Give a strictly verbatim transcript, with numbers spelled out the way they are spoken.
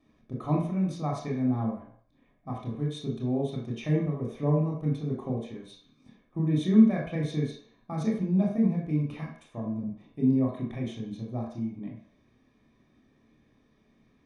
The conference lasted an hour, after which the doors of the chamber were thrown open to the courtiers, who resumed their places as if nothing had been kept from them in the occupations of that evening.